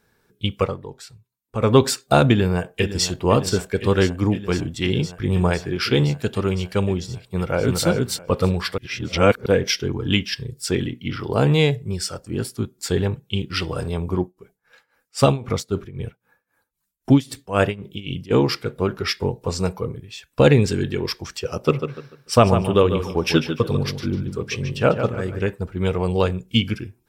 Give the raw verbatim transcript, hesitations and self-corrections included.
и парадоксом. Парадокс Абелина – это ситуация, в которой группа людей принимает решения, которые никому из них не нравятся, потому что считает, что его личные цели и желания не соответствуют целям и желаниям группы. Самый простой пример. Пусть парень и девушка только что познакомились. Парень зовет девушку в театр, сам он туда не хочет, потому что любит вообще не театр, а играть, например, в онлайн-игры.